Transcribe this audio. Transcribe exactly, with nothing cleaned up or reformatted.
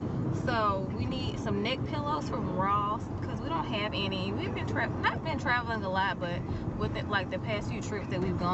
So we need some neck pillows from Ross because we don't have any. We've been tra not been traveling a lot, but with it, like the past few trips that we've gone